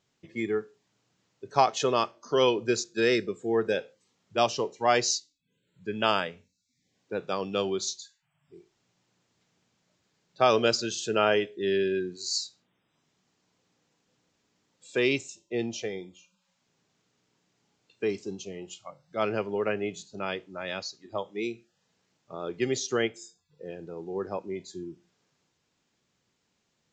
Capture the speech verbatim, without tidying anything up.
Peter, the cock shall not crow this day before that thou shalt thrice deny that thou knowest me. The title of the message tonight is Faith in Change. Faith in change. God in heaven, Lord, I need you tonight, and I ask that you'd help me. Uh, give me strength, and uh, Lord, help me to